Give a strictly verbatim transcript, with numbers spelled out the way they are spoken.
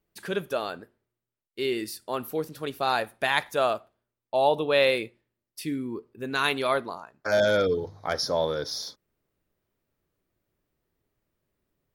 could have done is on fourth and twenty-five, backed up all the way to the nine-yard line. Oh, I saw this.